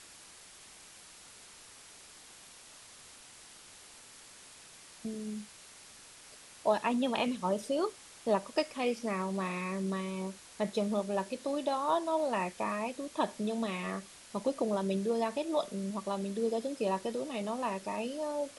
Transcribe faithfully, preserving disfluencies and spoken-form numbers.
Ừm. Ủa, anh nhưng mà em hỏi xíu là có cái case nào mà mà mà trường hợp là cái túi đó nó là cái túi thật nhưng mà mà cuối cùng là mình đưa ra kết luận hoặc là mình đưa ra chứng chỉ là cái túi này nó là cái